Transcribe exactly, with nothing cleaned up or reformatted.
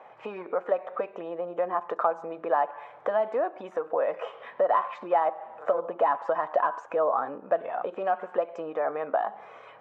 If you reflect quickly, then you don't have to constantly be like, did I do a piece of work that actually I filled the gaps or had to upskill on? But yeah. if you're not reflecting, you don't remember.